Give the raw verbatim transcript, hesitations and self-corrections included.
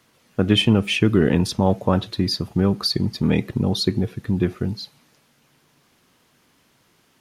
Addition of sugar in small quantities of milk seemed to make no significant difference.